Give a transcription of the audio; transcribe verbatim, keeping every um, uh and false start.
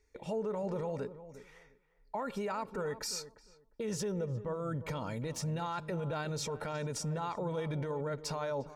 hold it, hold it, hold it. Archaeopteryx is in the bird kind. It's not in the dinosaur kind. It's not related to a reptile.